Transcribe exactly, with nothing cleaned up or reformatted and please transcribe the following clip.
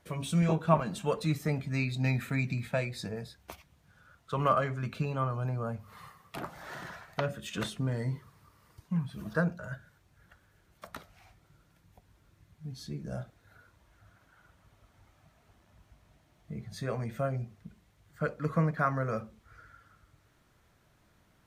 From some of your comments, what do you think of these new three D faces? Because I'm not overly keen on them anyway. I don't know if it's just me. Oh, there's a little dent there. You can see there. You can see it on my phone. Look on the camera, look.